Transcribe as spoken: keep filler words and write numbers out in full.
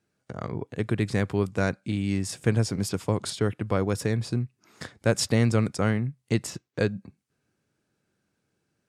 Uh, a good example of that is Fantastic Mister Fox, directed by Wes Anderson. That stands on its own. It's a